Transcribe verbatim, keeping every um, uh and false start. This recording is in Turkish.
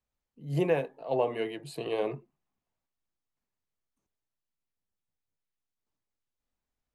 Yine alamıyor gibisin yani.